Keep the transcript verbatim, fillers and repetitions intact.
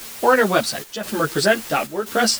or on our website, jeff and mark present dot wordpress